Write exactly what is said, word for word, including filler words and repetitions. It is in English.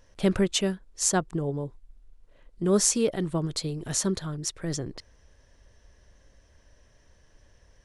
Temperature subnormal. Nausea and vomiting are sometimes present.